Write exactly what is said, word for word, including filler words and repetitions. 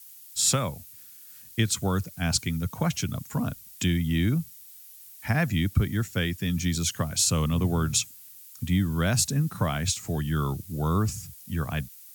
So it's worth asking the question up front. Do you, have you put your faith in Jesus Christ? So in other words, do you rest in Christ for your worth, your